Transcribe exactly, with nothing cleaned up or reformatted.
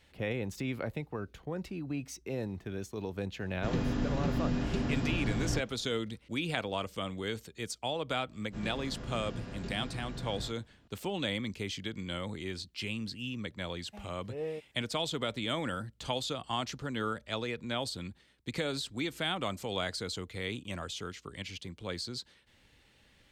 Okay, and Steve, I think we're twenty weeks into this little venture now. It's been a lot of fun. Indeed, in this episode, we had a lot of fun with. It's all about McNelly's Pub in downtown Tulsa. The full name, in case you didn't know, is James E. McNelly's Pub. And it's also about the owner, Tulsa entrepreneur Elliot Nelson, because we have found on Full Access OK in our search for interesting places